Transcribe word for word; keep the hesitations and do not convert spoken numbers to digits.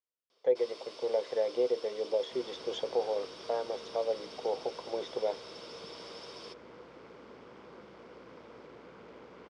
Tegelikult tuleks reageerida juba süüdistuse puhul, vähemalt avaliku hukkamõistuga.